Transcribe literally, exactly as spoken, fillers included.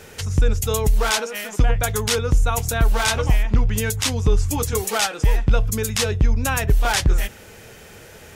Sinister riders, silverback gorillas, Southside riders, Nubian cruisers, foothill riders, La Familia United bikers.